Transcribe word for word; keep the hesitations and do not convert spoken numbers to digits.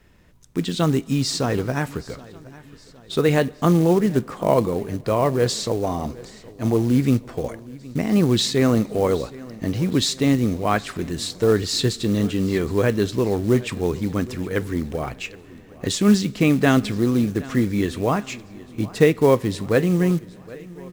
which is on the east side of Africa. So they had unloaded the cargo in Dar es Salaam and were leaving port. Manny was sailing oiler, and he was standing watch with his third assistant engineer, who had this little ritual he went through every watch. As soon as he came down to relieve the previous watch, he'd take off his wedding ring